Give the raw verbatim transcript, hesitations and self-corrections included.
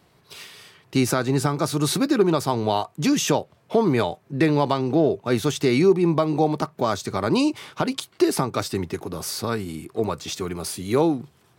T サージに参加するすべての皆さんは住所、本名、電話番号、はい、そして郵便番号もタッカーしてからに張り切って参加してみてください。お待ちしておりますよ。